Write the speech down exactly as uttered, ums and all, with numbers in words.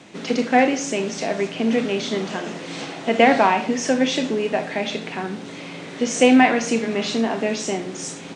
to declare these things to every kindred, nation, and tongue, that thereby whosoever should believe that Christ should come, this same might receive remission of their sins,